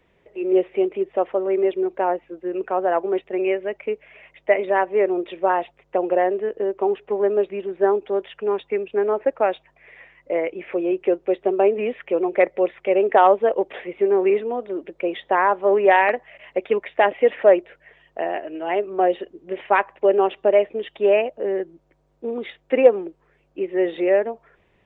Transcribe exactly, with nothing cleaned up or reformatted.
E nesse sentido só falei mesmo no caso de me causar alguma estranheza que esteja a haver um desbaste tão grande uh, com os problemas de erosão todos que nós temos na nossa costa. Uh, e foi aí que eu depois também disse que eu não quero pôr sequer em causa o profissionalismo de, de quem está a avaliar aquilo que está a ser feito, uh, não é? Mas de facto a nós parece-nos que é uh, um extremo exagero